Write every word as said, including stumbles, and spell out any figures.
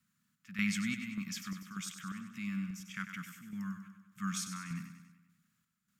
Today's reading is from First Corinthians chapter four, verse nine.